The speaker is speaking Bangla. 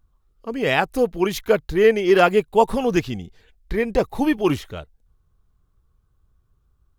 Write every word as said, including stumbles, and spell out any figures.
আমি এত পরিষ্কার ট্রেন এর আগে কখনো দেখিনি! ট্রেনটা খুবই পরিষ্কার!